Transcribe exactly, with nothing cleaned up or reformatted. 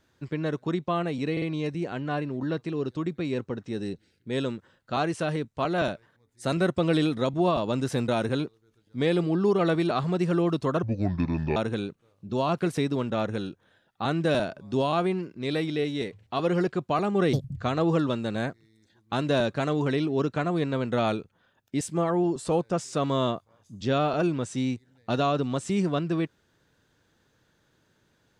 பின்னர் குறிப்பான இறைநியதி அன்னாரின் உள்ளத்தில் ஒரு துடிப்பை ஏற்படுத்தியது. மேலும் காரி சாஹிப் பல சந்தர்ப்பங்களில் ரபுவா வந்து சென்றார்கள். மேலும் உள்ளூர் அளவில் அஹ்மதிகளோடு தொடர்பு கொண்டிருந்தார்கள், துவாக்கள் செய்து வந்தார்கள். அந்த துவாவின் நிலையிலேயே அவர்களுக்கு பலமுறை கனவுகள் வந்தன. அந்த கனவுகளில் ஒரு கனவு என்னவென்றால், இஸ்மாஉ சௌத்தஸ் சமா ஜா அல் மசீஹ், அதாவது மசீஹ் வந்துவிட்